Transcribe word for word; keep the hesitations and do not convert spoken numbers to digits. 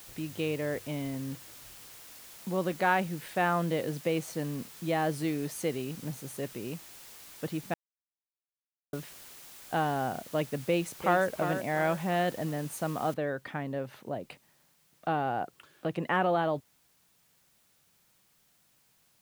be Gator in... Well, the guy who found it is based in Yazoo City, Mississippi. But he found... Uh, like the base part, base part of an arrowhead, and then some other kind of like, uh, like an atlatl